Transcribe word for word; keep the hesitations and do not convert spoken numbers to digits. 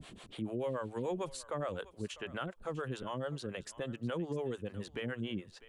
He wore a robe of scarlet which did not cover his arms and extended no lower than his bare knees.